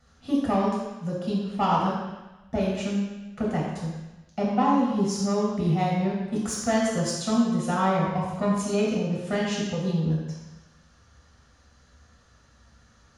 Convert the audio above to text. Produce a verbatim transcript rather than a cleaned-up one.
He called the king father, patron, protector, and by his whole behavior expressed a strong desire of conciliating the friendship of England.